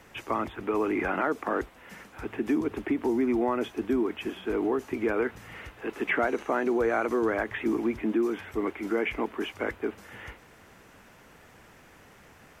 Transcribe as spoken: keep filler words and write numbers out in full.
responsibility on our part uh, to do what the people really want us to do, which is uh, work together uh, to try to find a way out of Iraq, see what we can do as from a congressional perspective.